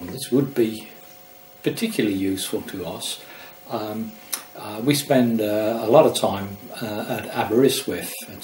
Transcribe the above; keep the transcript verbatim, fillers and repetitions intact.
This would be particularly useful to us. Um, uh, we spend uh, a lot of time uh, at Aberystwyth,